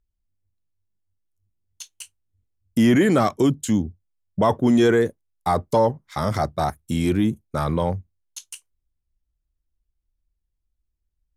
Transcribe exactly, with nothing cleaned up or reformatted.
iri na otu gbakwunyere atọ ha nhata iri na anọ.